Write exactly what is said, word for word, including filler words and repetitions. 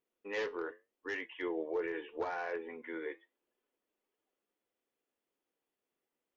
never ridicule what is wise and good.